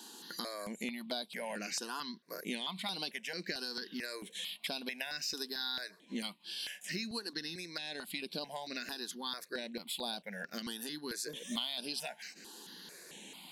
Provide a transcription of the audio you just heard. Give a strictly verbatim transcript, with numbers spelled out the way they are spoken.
um, in your backyard. I said, I'm, you know, I'm trying to make a joke out of it, you know, trying to be nice to the guy. You know, he wouldn't have been any madder if he'd have come home and I had his wife grabbed up slapping her. I mean, he was mad. He's like,